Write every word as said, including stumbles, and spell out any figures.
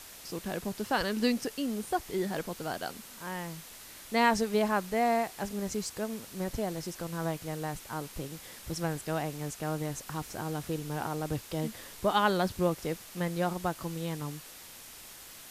stort Harry Potter-fan. Eller du är inte så insatt i Harry Potter-världen. Nej. Nej, alltså vi hade, alltså mina syskon, mina tre syskon har verkligen läst allting på svenska och engelska och vi har haft alla filmer och alla böcker mm. på alla språk typ. Men jag har bara kommit igenom